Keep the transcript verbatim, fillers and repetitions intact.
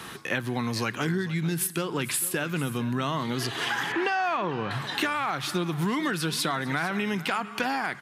everyone was like, I heard you misspelled like seven of them wrong. I was like, no, gosh, the, the rumors are starting and I haven't even got back.